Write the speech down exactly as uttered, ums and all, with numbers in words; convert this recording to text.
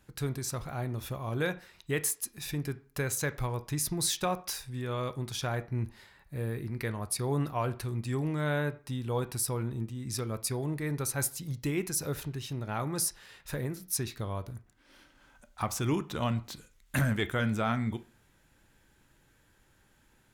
tönt es auch einer für alle. Jetzt findet der Separatismus statt. Wir unterscheiden äh, in Generationen, Alte und Junge. Die Leute sollen in die Isolation gehen. Das heißt, die Idee des öffentlichen Raumes verändert sich gerade. Absolut. Und wir können sagen,